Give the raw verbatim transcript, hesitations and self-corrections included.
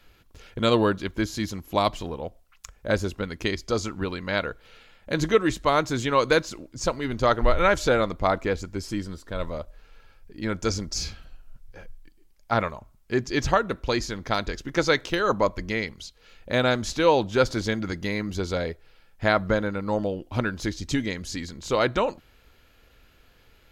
In other words, if this season flops a little, as has been the case, does it really matter? And it's a good response. Is, you know, that's something we've been talking about. And I've said on the podcast that this season is kind of a, you know, it doesn't, I don't know. It's it's hard to place it in context because I care about the games. And I'm still just as into the games as I have been in a normal one hundred sixty-two game season. So I don't